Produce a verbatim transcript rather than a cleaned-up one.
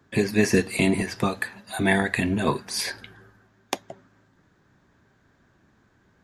His visit in his book American Notes.